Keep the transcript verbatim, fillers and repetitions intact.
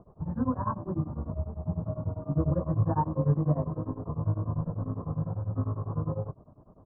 True athletes, you witness that here today.